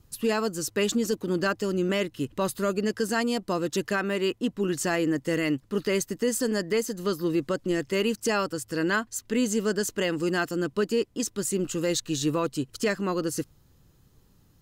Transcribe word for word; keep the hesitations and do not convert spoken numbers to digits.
Стояват за спешни законодателни мерки, по-строги наказания, повече камери и полицаи на терен. Протестите са на десет възлови пътни артерии в цялата страна с призива да спрем войната на пътя и спасим човешки животи. В тях могат да се